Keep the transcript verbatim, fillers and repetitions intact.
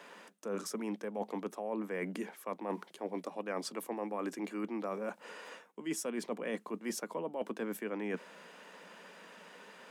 som inte är bakom betalvägg för att man kanske inte har den, så då får man bara en liten grundare. Och vissa lyssnar på Ekot, vissa kollar bara på T V fyra Nyheter.